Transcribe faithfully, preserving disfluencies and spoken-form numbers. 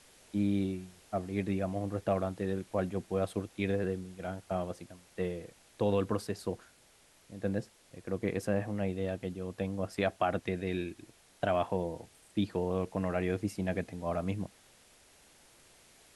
y abrir, digamos, un restaurante del cual yo pueda surtir desde mi granja básicamente todo el proceso, ¿entendés? Eh, creo que esa es una idea que yo tengo así aparte del trabajo fijo con horario de oficina que tengo ahora mismo.